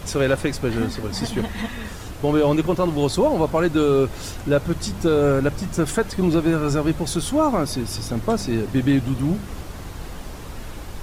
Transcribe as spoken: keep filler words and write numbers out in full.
C'est vrai, elle a fait exprès, c'est vrai, c'est sûr. Bon, mais on est content de vous recevoir. On va parler de la petite, euh, la petite fête que nous avez réservée pour ce soir. C'est, c'est sympa, c'est bébé et doudou.